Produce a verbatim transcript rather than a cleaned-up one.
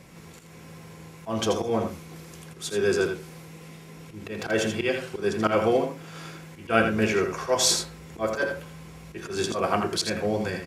onto horn. You'll see there's a indentation here where there's no horn. You don't measure across like that because there's not one hundred percent horn there.